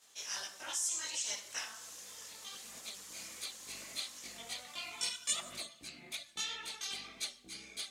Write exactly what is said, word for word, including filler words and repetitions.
E alla prossima ricetta!